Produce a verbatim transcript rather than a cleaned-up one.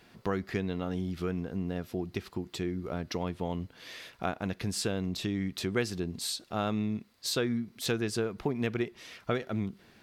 broken and uneven and therefore difficult to uh, drive on, uh, and a concern to to residents. Um, so so there's a point in there, but it, I mean, um,